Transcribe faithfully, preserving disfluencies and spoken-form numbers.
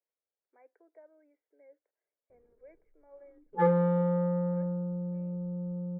Michael W. Smith and Rich Mullins were the first